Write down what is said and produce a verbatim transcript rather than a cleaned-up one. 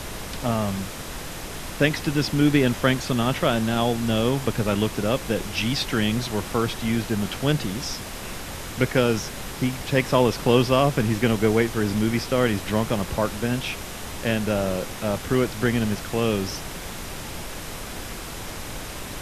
Um, thanks to this movie and Frank Sinatra, I now know, because I looked it up, that G strings were first used in the twenties, because he takes all his clothes off and he's going to go wait for his movie star, and he's drunk on a park bench, and uh, uh, Pruitt's bringing him his clothes.